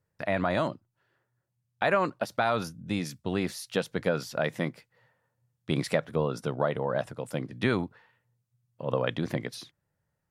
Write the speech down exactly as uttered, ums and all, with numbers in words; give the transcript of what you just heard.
and my own. I don't espouse these beliefs just because I think being skeptical is the right or ethical thing to do, although I do think it's